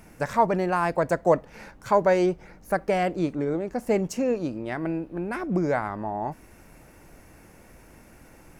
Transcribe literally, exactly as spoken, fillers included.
จะเข้าไปในไลน์กว่าจะกดเข้าไปสแกนอีกหรือมันก็เซ็นชื่ออีกเงี้ยมันมันน่าเบื่อหมอ